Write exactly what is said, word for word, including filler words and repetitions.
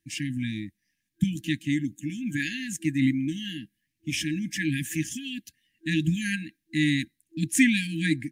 עכשיו לטורקיה כאילו כלום, ואז כדי למנוע הישנות של הפיכות, ארדואן אה, הוציא להורג